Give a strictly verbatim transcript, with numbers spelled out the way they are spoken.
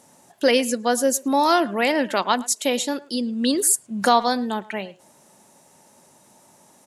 Place was a small railroad station in Minsk Governorate.